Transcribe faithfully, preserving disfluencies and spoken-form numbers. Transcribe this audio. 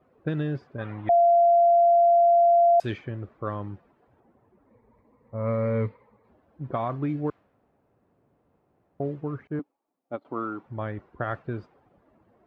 thinnest and transition from uh godly worship worship. That's where my practice